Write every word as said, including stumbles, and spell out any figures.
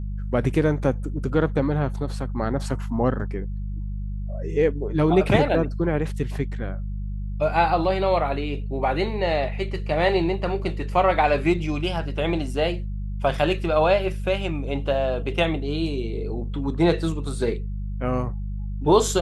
وبعد كده انت ت- تجرب تعملها في نفسك مع نفسك في مره كده. إيه، لو آه، نجحت بقى فعلا. تكون عرفت الفكره. آه، آه، الله ينور عليك. وبعدين آه، حته كمان ان انت ممكن تتفرج على فيديو ليها بتتعمل ازاي، فيخليك تبقى واقف فاهم انت بتعمل ايه وبت- والدنيا تظبط ازاي. اه. بص